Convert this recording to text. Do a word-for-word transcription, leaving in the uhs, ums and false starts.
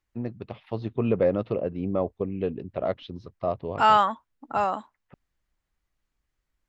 انك بتحفظي كل بياناته القديمة وكل الانتراكشنز بتاعته وهكذا. اه اه